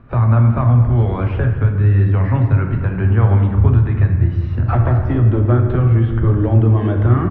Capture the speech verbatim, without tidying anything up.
Farnam Farampour, chef des urgences à l'hôpital de Niort, au micro de D quatre B. À partir de vingt heures jusqu'au lendemain matin,